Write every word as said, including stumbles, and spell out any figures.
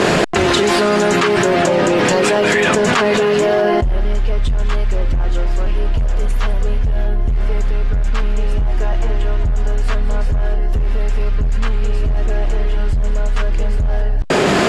Bitches on a bigger baby, cause I keep the party up. Let me catch your nigga dodger, for he kept this ten week up. They favorite me, I got angel numbers in my blood. They favorite me, I got angels in my fucking blood.